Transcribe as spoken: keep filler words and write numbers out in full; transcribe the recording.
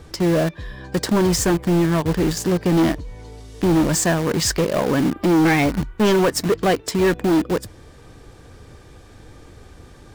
to a twenty-something-year-old who's looking at, you know, a salary scale and, and right. you know, what's like, to your point, what's